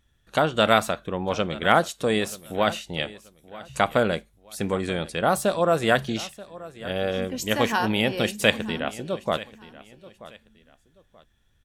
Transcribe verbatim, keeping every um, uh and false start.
Każda rasa, którą możemy grać, to jest właśnie kapelek symbolizujący rasę oraz jakiś, e, jakąś umiejętność, cechy tej rasy. Dokładnie.